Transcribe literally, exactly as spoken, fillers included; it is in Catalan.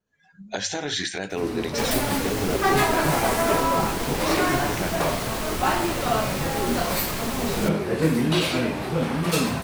Està registrat a l'Organització Mundial de la Propietat.